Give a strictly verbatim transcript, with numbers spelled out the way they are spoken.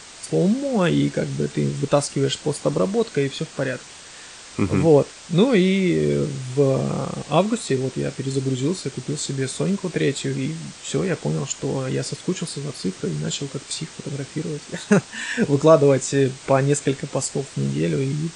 фому, и как бы ты вытаскиваешь постобработка, и все в порядке. Uh-huh. Вот. Ну и в августе вот я перезагрузился, купил себе Соньку третью, и все, я понял, что я соскучился за цифрой и начал как псих фотографировать, выкладывать по несколько постов в неделю, и